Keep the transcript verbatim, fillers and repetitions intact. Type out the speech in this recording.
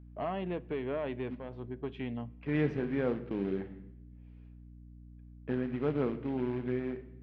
Ay, le pegáis de paso, qué cochino. ¿Qué día es el día de octubre? El veinticuatro de octubre